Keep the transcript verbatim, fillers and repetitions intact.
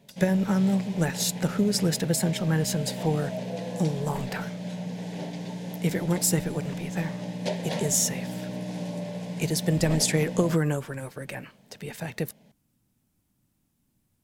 been on the list, the W H O's list of essential medicines for a long time. If it weren't safe, it wouldn't be there. It is safe. It has been demonstrated over and over and over again to be effective.